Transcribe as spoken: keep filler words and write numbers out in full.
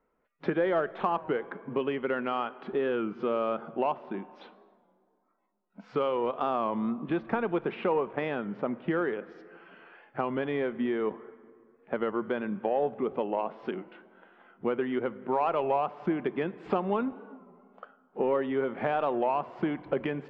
Today our topic, believe it or not, is uh, lawsuits. So um, just kind of with a show of hands, I'm curious how many of you have ever been involved with a lawsuit? Whether you have brought a lawsuit against someone or you have had a lawsuit against